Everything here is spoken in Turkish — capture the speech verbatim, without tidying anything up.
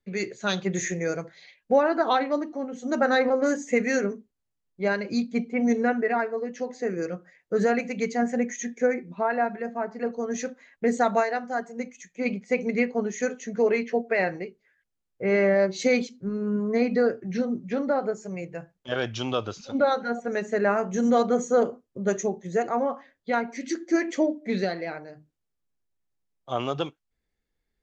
gibi sanki düşünüyorum. Bu arada Ayvalık konusunda ben Ayvalık'ı seviyorum. Yani ilk gittiğim günden beri Ayvalık'ı çok seviyorum. Özellikle geçen sene Küçükköy hala bile Fatih'le konuşup mesela bayram tatilinde Küçükköy'e gitsek mi diye konuşuyoruz. Çünkü orayı çok beğendik. Ee, şey hmm, neydi? Cun, Cunda Adası mıydı? Evet, Cunda Adası. Cunda Adası mesela. Cunda Adası da çok güzel ama ya Küçükköy çok güzel yani. Anladım.